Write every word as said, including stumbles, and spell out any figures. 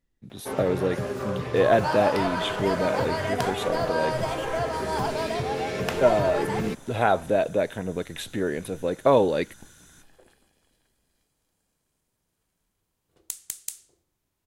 Just I was like at that age where that like you're first starting to like uh, have that that kind of like experience of like, oh, like